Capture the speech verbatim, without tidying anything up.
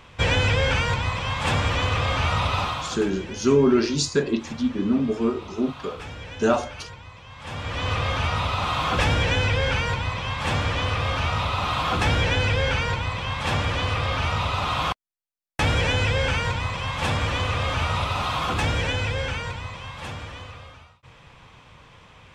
Ce zoologiste étudie de nombreux groupes d'archéoptères.